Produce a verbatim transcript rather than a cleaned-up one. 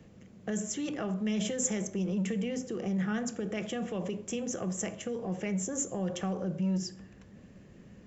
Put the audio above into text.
A suite of measures has been introduced to enhance protection for victims of sexual offences or child abuse.